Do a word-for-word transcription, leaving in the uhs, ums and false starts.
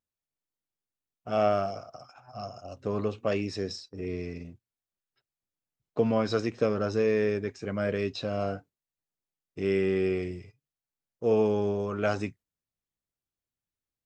a, a- a todos los países, eh, como esas dictaduras de, de extrema derecha, eh, o las, dic-